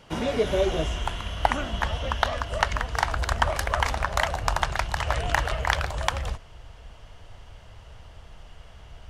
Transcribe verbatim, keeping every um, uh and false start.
Media Vegas.